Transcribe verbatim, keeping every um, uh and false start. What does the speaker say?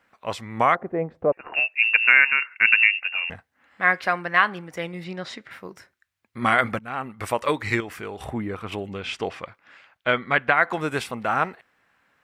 als marketingstrategie. Maar ik zou een banaan niet meteen nu zien als superfood. Maar een banaan bevat ook heel veel goede, gezonde stoffen. Um, maar daar komt het dus vandaan.